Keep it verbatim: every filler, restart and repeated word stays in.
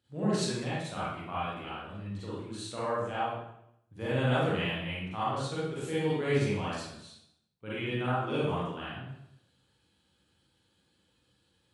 Morrison next occupied the island until he was starved out. Then another man named Thomas took the fatal grazing license, but he did not live on the land.